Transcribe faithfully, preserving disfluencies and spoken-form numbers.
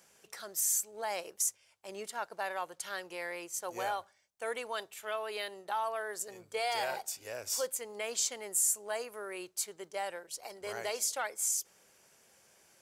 become slaves. And you talk about it all the time, Gary, so yeah. well. thirty-one trillion dollars in, in debt, debt yes. puts a nation in slavery to the debtors. And then right. they start